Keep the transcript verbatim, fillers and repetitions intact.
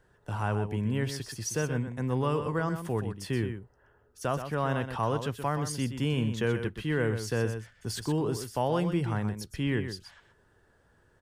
The high will be near sixty-seven and the low around forty-two. South Carolina College of Pharmacy Dean Joe DiPiero says the school is falling behind its peers.